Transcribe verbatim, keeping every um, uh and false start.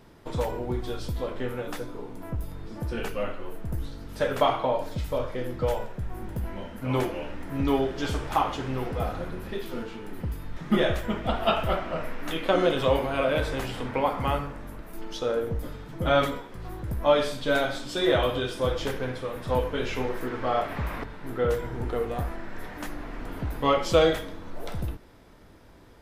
Or we just like giving it a tickle? Take the back off. Take the back off, just fucking gone. No, no, no, just a patch of note there. Like a pitch version. Yeah. You come in as over my head like this and it's just a black man. So, um, I suggest, so yeah, I'll just like chip into it on top, a bit shorter through the back. We'll go, we'll go with that. Right, so